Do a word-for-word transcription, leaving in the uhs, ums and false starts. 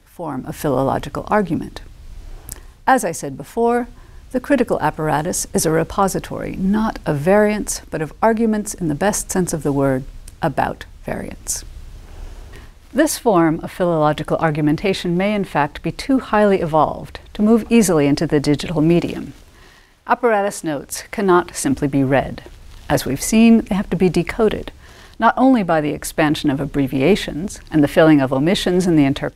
form of philological argument. As I said before, the critical apparatus is a repository not of variants, but of arguments in the best sense of the word about variants. This form of philological argumentation may in fact be too highly evolved to move easily into the digital medium. Apparatus notes cannot simply be read. As we've seen, they have to be decoded, not only by the expansion of abbreviations and the filling of omissions in the interpretation,